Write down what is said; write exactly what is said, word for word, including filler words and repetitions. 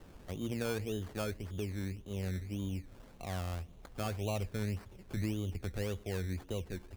uh, even though his life is busy and he uh, has a lot of things to do and to prepare for, he still takes the